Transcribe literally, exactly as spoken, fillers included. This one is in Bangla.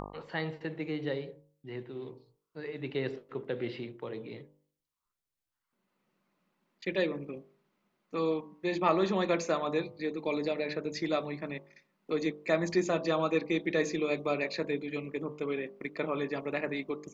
সায়েন্সের দিকেই যাই, যেহেতু এদিকে স্কোপটা বেশি পরে গিয়ে। সেটাই বন্ধু। তো বেশ ভালোই সময় কাটছে আমাদের, যেহেতু কলেজে আমরা একসাথে ছিলাম ওইখানে। তো ওই যে কেমিস্ট্রি স্যার যে আমাদেরকে পিটাইছিল একবার একসাথে দুজনকে ধরতে পেরে পরীক্ষার হলে, যে আমরা দেখা দেখি করতেছি